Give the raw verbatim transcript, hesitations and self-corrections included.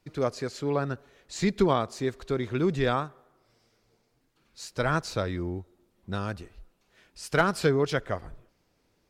situácia sú len situácie, v ktorých ľudia strácajú nádej. Strácajú očakávanie.